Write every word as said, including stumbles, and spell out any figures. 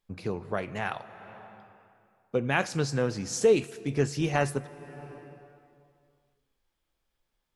and killed right now. But Maximus knows he's safe because he has the